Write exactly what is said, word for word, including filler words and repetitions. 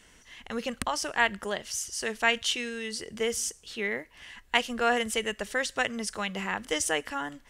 And we can also add glyphs. So if I choose this here, I can go ahead and say that the first button is going to have this icon,